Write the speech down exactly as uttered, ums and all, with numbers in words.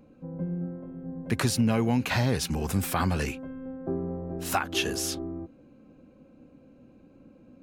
Because no one cares more than family. Thatcher's.